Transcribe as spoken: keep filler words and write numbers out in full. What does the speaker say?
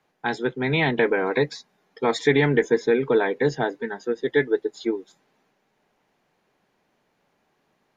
As with many antibiotics, Clostridium difficile colitis has been associated with its use.